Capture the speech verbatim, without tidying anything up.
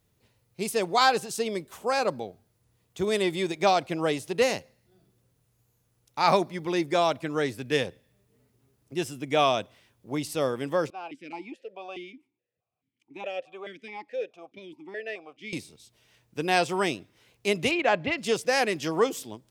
He said, why does it seem incredible to any of you that God can raise the dead? I hope you believe God can raise the dead. This is the God we serve. In verse nine, he said, I used to believe that I ought to do everything I could to oppose the very name of Jesus, the Nazarene. Indeed, I did just that in Jerusalem,